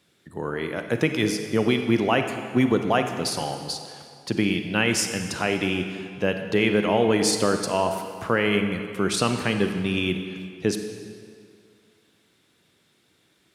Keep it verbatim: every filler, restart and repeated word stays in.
category, I think is, you know, we, we like, we would like the Psalms to be nice and tidy, that David always starts off praying for some kind of need. His